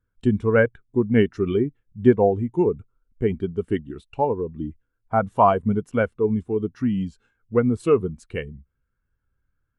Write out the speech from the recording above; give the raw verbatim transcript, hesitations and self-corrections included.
Tintoret, good-naturedly, did all he could, painted the figures tolerably, had five minutes left only for the trees, when the servants came.